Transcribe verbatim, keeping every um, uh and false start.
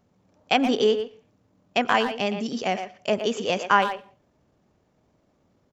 M D A, M I N D E F, and A C S I.